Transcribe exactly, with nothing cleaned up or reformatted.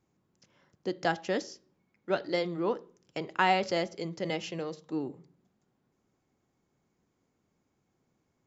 The Duchess, Rutland Road, and I S S International School.